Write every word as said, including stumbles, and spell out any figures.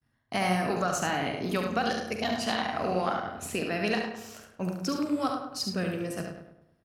Eh, och bara så här jobba lite kanske och se vad jag ville. Och då så började jag med så här